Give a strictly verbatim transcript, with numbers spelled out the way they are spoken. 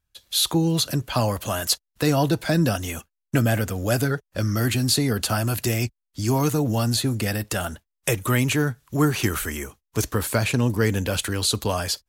schools, and power plants, they all depend on you. No matter the weather, emergency, or time of day, you're the ones who get it done. At Grainger, we're here for you with professional-grade industrial supplies.